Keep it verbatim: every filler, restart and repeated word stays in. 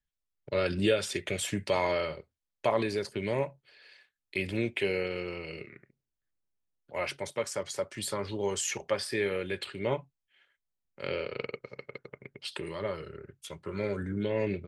Voilà, l'I A, c'est conçu par, euh, par les êtres humains. Et donc, euh, voilà, je pense pas que ça, ça puisse un jour euh, surpasser euh, l'être humain. Euh, Parce que voilà, euh, tout simplement, l'humain ne